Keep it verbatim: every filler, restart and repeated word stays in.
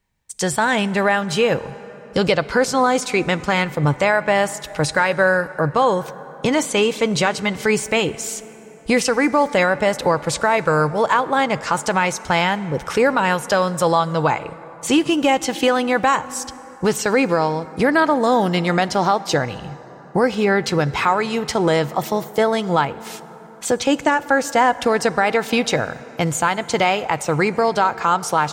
It's designed around you. You'll get a personalized treatment plan from a therapist, prescriber, or both in a safe and judgment-free space. Your Cerebral therapist or prescriber will outline a customized plan with clear milestones along the way, so you can get to feeling your best. With Cerebral, you're not alone in your mental health journey. We're here to empower you to live a fulfilling life. So take that first step towards a brighter future and sign up today at cerebral.com slash